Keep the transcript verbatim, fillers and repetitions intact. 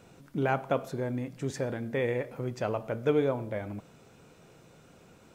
Laptops కానీ చూసారంటే అవి చాలా పెద్దవిగా ఉంటాయి అన్నమాట.